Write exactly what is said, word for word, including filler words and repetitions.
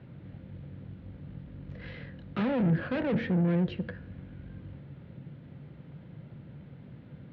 А он хороший мальчик.